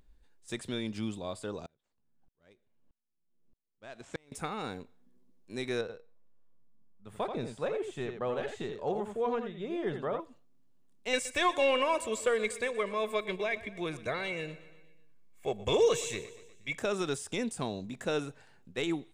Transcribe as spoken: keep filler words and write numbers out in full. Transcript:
Six million Jews lost their lives, right? But at the same time, nigga, the fucking slave shit, bro, that shit over four hundred years, bro. And still going on to a certain extent where motherfucking black people is dying for bullshit because of the skin tone, because they